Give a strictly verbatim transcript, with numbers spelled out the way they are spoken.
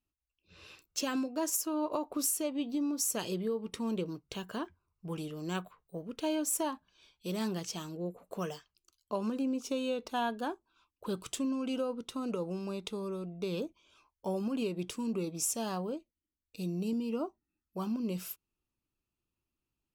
Kya mugaso okussa ebigimusa eby'obutonde mu ttaka buli lunaku obutayosa era nga kyangu okukola. Omulimi kye yeetaaga kwe kutunuulira obutonde obumwetoolodde omuli ebitundu ebisaawe, ennimiro wamu ne